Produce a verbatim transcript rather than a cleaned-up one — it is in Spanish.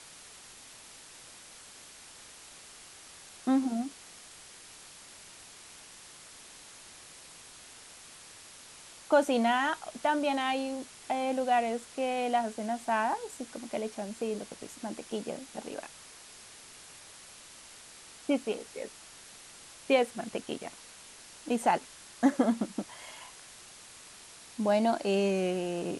Ujú. Cocina, también hay eh, lugares que las hacen asadas y como que le echan, sí, lo que tú dices, mantequilla arriba. Sí, sí, sí es, sí es mantequilla y sal. Bueno, eh,